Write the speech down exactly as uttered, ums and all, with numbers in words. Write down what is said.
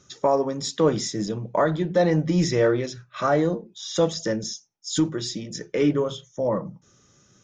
following Stoicism argued that in these areas hyle substance supersedes eidos form.